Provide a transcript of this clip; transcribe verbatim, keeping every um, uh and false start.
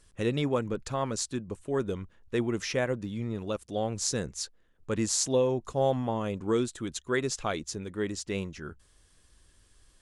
Had anyone but Thomas stood before them, they would have shattered the union left long since. But his slow, calm mind rose to its greatest heights in the greatest danger.